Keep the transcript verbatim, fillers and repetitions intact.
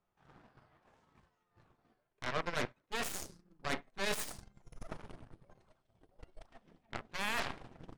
And I'll go like this, like this, like that,